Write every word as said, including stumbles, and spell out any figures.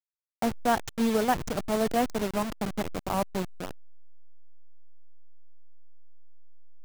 As such, we would like to apologize for the wrong context of our poster.